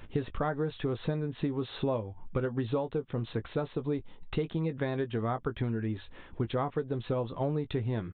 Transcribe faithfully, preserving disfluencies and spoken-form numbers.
His progress to ascendancy was slow, but it resulted from successively taking advantage of opportunities which offered themselves only to him,